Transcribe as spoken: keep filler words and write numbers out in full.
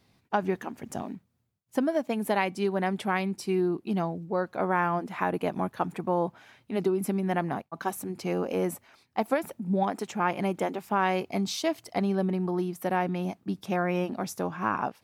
of your comfort zone. Some of the things that I do when I'm trying to, you know, work around how to get more comfortable, you know, doing something that I'm not accustomed to is I first want to try and identify and shift any limiting beliefs that I may be carrying or still have.